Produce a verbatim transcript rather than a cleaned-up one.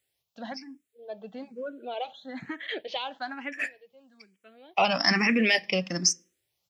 كنت بحب المادتين دول، ما اعرفش مش عارفه، انا بحب المادتين دول فاهمه. انا انا بحب المات كده كده، بس